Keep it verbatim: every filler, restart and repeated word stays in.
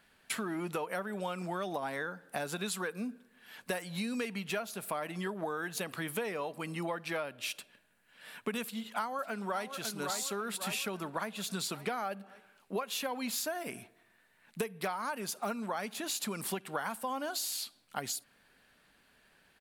true, though everyone were a liar, as it is written, that you may be justified in your words and prevail when you are judged. But if you, our unrighteousness our unright- serves to show the righteousness of God, what shall we say? That God is unrighteous to inflict wrath on us? I